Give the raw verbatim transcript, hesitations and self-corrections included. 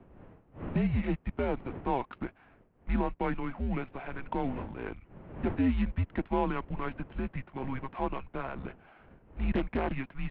Teiji heitti päänsä taakse. Milan painoi huulensa hänen kaulalleen, ja Teijin pitkät vaaleanpunaiset setit valuivat hanan päälle. Niiden kärjet